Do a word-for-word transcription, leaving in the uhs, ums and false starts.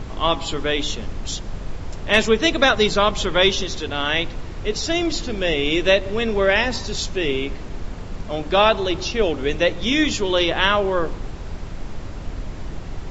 observations. As we think about these observations tonight, it seems to me that when we're asked to speak on godly children, that usually our